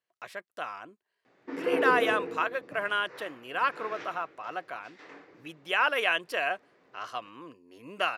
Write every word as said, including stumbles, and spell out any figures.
अशक्तान्, क्रीडायां भागग्रहणात् च निराकुर्वतः पालकान्, विद्यालयान् च अहं निन्दामि।